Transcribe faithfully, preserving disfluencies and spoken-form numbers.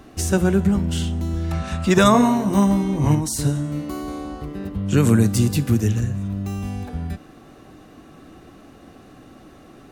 Sa voile blanche qui danse, je vous le dis du bout des lèvres.